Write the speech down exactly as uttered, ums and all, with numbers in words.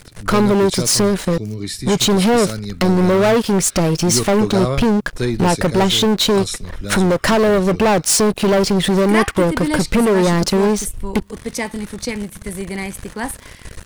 convoluted surface, which in health and in the waking state is faintly pink, like a blushing cheek, from the color of the blood circulating through the network of capillary arteries.